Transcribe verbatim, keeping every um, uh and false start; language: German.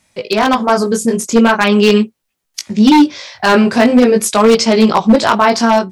eher nochmal so ein bisschen ins Thema reingehen. Wie ähm, können wir mit Storytelling auch Mitarbeiter